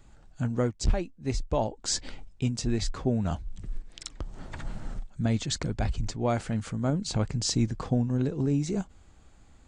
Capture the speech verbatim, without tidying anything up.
and rotate this box into this corner. I may just go back into wireframe for a moment so I can see the corner a little easier.